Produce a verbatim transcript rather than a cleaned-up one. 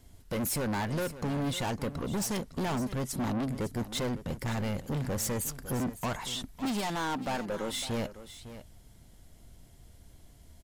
Pensionarile pun și alte produse la un preț mai mic decât cel pe care îl găsesc în oraș. Viviana Barberoșie.